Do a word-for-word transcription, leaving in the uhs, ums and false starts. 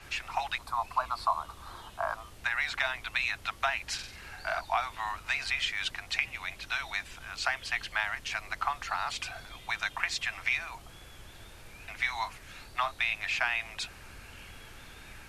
holding to a plebiscite. Um, there is going to be a debate uh, over these issues continuing to do with uh, same-sex marriage and the contrast with a Christian view, in view of not being ashamed